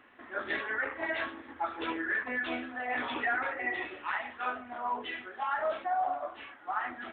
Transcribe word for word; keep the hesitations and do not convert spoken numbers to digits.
I don't know, but I don't know.